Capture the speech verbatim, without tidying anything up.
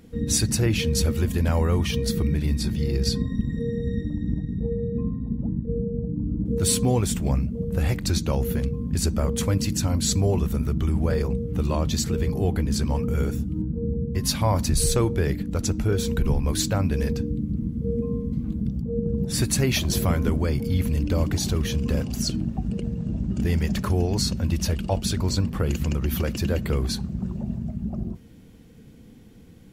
Cetaceans have lived in our oceans for millions of years. The smallest one, the Hector's dolphin, is about twenty times smaller than the blue whale, the largest living organism on Earth. Its heart is so big that a person could almost stand in it. Cetaceans find their way even in darkest ocean depths. They emit calls and detect obstacles and prey from the reflected echoes.